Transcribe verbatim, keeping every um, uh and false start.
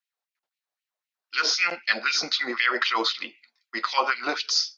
Listen and listen to me very closely. We call them lifts.